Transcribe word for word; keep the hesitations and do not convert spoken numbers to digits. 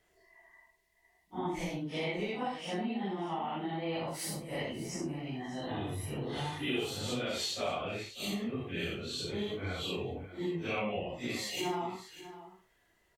Man tänker, det är ju vackra minnen man har, men det är också väldigt många minnen som är förlorade. Det är just en sån där stark mm. upplevelse, mm. som är så mm. dramatisk. Ja, ja.